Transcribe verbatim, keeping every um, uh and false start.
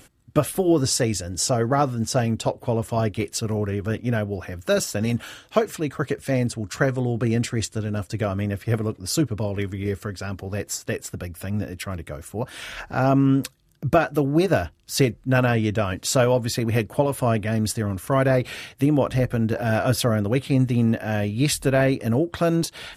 before the season. So rather than saying top qualifier gets it or whatever, you know, we'll have this. And then hopefully cricket fans will travel or be interested enough to go. I mean, if you have a look at the Super Bowl every year, for example, that's that's the big thing that they're trying to go for. Um, but the weather said, no, no, you don't. So obviously we had qualifier games there on Friday. Then what happened, uh, oh, sorry, on the weekend, then uh, yesterday in Auckland,